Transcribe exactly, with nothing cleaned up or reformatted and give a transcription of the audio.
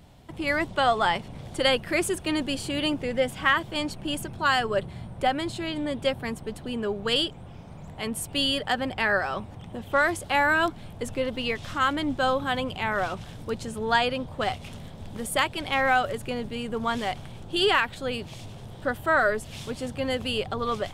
Up here with Bow Life. Today Chris is going to be shooting through this half inch piece of plywood, demonstrating the difference between the weight and speed of an arrow. The first arrow is going to be your common bow hunting arrow, which is light and quick. The second arrow is going to be the one that he actually prefers, which is going to be a little bit